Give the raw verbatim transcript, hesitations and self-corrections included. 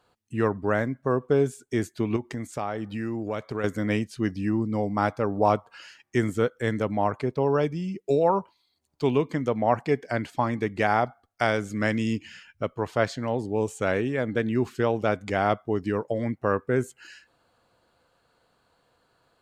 your brand purpose is to look inside you, what resonates with you, no matter what in the in the market already, or to look in the market and find a gap, as many uh, professionals will say, and then you fill that gap with your own purpose.